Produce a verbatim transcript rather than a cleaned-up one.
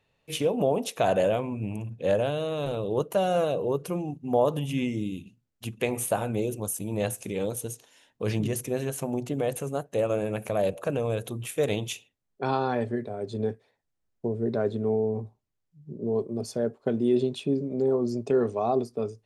Tinha um monte, cara. Era, era outra, outro modo de, de pensar mesmo, assim, né? As crianças. Hoje em dia as crianças já são muito imersas na tela, né? Naquela época não, era tudo diferente. Ah, é verdade, né? Pô, verdade, no, no- nossa época ali, a gente, né, os intervalos das